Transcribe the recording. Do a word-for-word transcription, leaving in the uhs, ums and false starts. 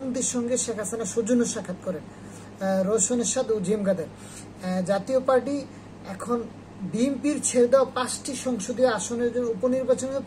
প্রধানমন্ত্রীর সঙ্গে শেখ হাসিনা সৌজন্য সাক্ষাৎ করেন রওশন এরশাদ ও জিএম কাদের। জাতীয় পার্টি এখন বিএনপির ছেড়ে দেওয়া পাঁচটি সংসদীয় আসনের জন্য উপনির্বাচনে